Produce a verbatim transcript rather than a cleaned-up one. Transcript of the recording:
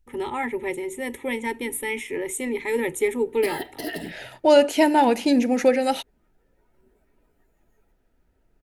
可能二十块钱，现在突然一下变三十了，心里还有点接受不了呢。我的天呐，我听你这么说真的好。